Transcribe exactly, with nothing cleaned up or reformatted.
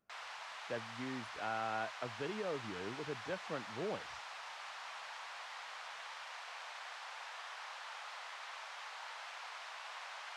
they've used uh, a video of you with a different voice.